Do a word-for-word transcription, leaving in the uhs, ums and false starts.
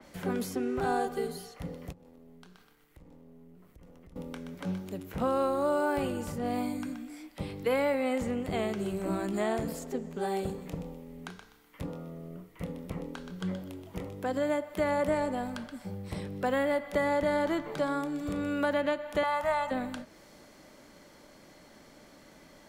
from some others. The poison, there isn't anyone else to blame. Ba-da-da-da-da-dum, ba-da-da-da-da-dum, ba-da-da-da-da-dum.